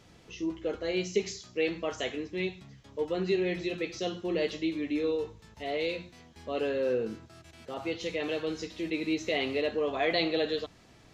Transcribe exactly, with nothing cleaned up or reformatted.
Shoot करता है six frame पर सेकंड में और one zero eight zero pixel full H D video है और काफ़ी अच्छा कैमरा है। वन सिक्सटी डिग्री इसका एंगल है, पूरा वाइड एंगल है जो